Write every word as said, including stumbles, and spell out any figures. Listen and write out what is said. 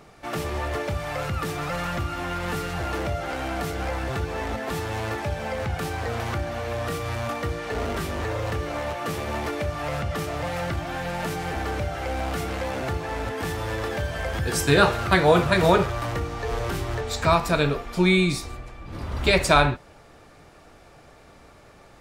It's there. Hang on, hang on. Scattering, please. Get in.